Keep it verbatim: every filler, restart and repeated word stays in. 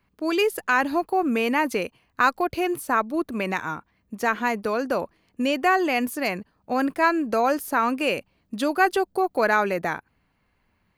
Police ᱟᱨᱦᱚᱸ ᱠᱚ ᱢᱮᱱᱟ ᱡᱮ ᱟᱠᱚ ᱴᱷᱮᱱ ᱥᱟᱹᱵᱩᱫᱽ ᱢᱮᱱᱟᱜᱼᱟ ᱡᱟᱦᱟᱸᱭ ᱫᱚᱞ ᱫᱚ ᱱᱮᱫᱟᱨᱞᱮᱱᱰᱥ ᱨᱮᱱ ᱚᱱᱠᱟᱱ ᱫᱚᱞ ᱥᱟᱶᱜᱮ ᱡᱳᱜᱟᱡᱳᱜᱽ ᱠᱚ ᱠᱚᱨᱟᱣ ᱞᱮᱫᱟ ᱾